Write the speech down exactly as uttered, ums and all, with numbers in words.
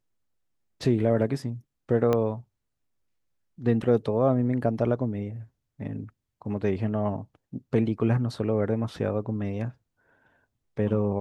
Sí, la verdad que sí. Pero dentro de todo a mí me encanta la comedia. En- Como te dije, no, películas no suelo ver demasiado comedias, pero